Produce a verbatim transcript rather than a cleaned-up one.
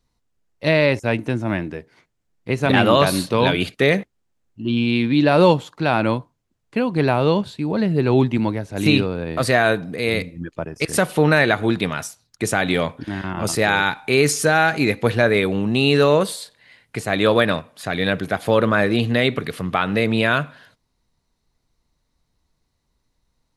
Esa, intensamente. Esa me La dos, ¿la encantó. viste? Y vi la dos, claro. Creo que la dos igual es de lo último que ha salido Sí, o de sea, Disney, eh, me parece. esa fue una de las últimas que salió. O Ah, ok. sea, esa y después la de Unidos, que salió, bueno, salió en la plataforma de Disney porque fue en pandemia.